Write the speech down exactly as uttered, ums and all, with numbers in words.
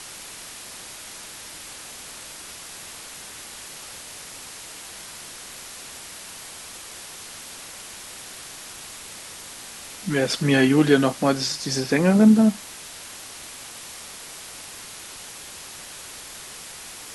Wer ist Mia Julia nochmal? Das ist diese Sängerin da?